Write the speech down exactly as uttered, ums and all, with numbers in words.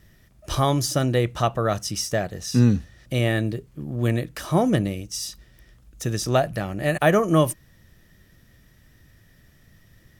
Palm Sunday paparazzi status. Mm. And when it culminates to this letdown, and I don't know if